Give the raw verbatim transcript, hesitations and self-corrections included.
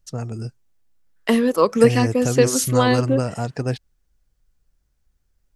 vardı. Evet, okuldaki Ee, tabii arkadaşlarımız vardı. sınavlarında arkadaş